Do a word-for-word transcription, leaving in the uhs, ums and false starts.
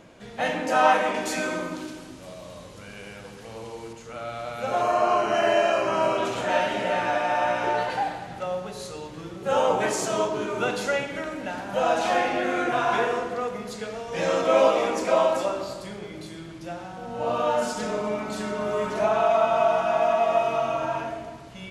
And diving to the railroad track. The railroad track, yeah. The whistle blew. The whistle blew. The train grew now. The train grew now. Bill Grogan's goat. Bill Grogan's goat was doomed to die. Was doomed to die.